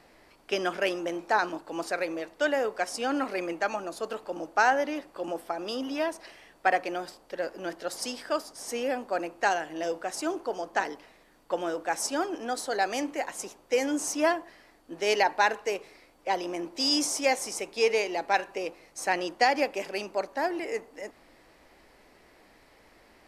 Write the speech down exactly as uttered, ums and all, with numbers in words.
que nos reinventamos. Como se reinventó la educación, nos reinventamos nosotros como padres, como familias, para que nuestro, nuestros hijos sigan conectados en la educación como tal. Como educación, no solamente asistencia de la parte alimenticia, si se quiere la parte sanitaria, que es re importante.